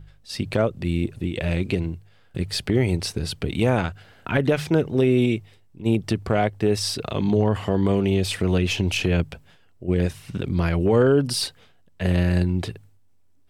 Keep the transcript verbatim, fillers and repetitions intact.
seek out the, the egg and experience this. But yeah, I definitely need to practice a more harmonious relationship with my words and